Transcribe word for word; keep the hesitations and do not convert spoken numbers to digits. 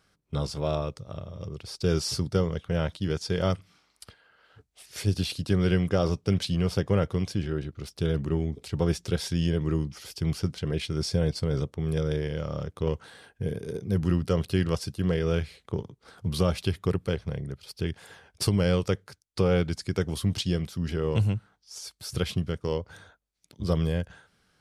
nazvat a prostě jsou tam jako nějaký věci a je těžký těm lidem ukázat ten přínos jako na konci, že, že prostě nebudou třeba vystreslí, nebudou prostě muset přemýšlet, jestli na něco nezapomněli a jako nebudou tam v těch dvaceti mailech, jako obzvlášť v těch korpech, ne, kde prostě co mail, tak to je vždycky tak osm příjemců, že jo, mm-hmm. strašný peklo za mě.